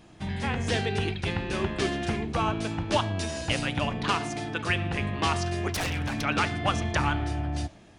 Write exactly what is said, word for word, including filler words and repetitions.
Has Ebony it no good to run? Whatever your task, the grim pig mask will tell you that your life was done.